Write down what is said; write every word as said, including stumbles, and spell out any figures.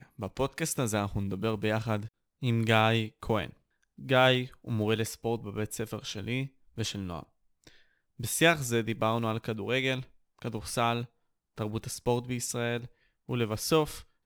בפודקאסט הזה אנחנו נדבר ביחד עם גיא כהן. גיא הוא מורה לספורט בבית ספר שלי ושל נועם. בשיח זה דיברנו על כדורגל, כדורסל, תרבות הספורט בישראל, ולבסוף